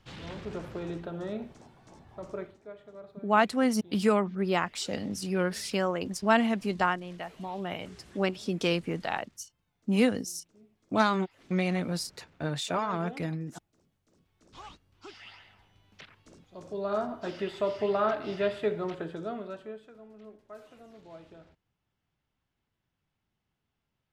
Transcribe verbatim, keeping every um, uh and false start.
What was your reactions, your feelings? What have you done in that moment when he gave you that news? Well, I mean, it was t- a shock, and Só pular, aqui só pular e já chegamos, já chegamos? Acho que já chegamos, no- quase chegando no boss já.